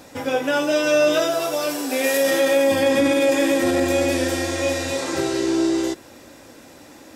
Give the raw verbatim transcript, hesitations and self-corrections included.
නලවන්නේ